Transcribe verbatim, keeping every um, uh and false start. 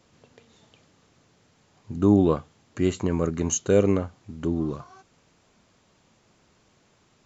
дуло песня моргенштерна дуло